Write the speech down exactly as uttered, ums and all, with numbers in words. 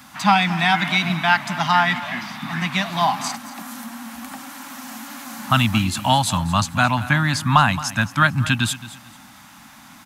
time navigating back to the hive, and they get lost. Honeybees also must battle various mites that threaten to destroy